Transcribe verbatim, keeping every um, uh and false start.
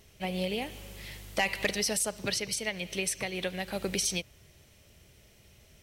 Evanjelia. Tak preto by som vás chcela poprosiť, aby ste nám netlieskali, rovnako ako by ste netlieskali.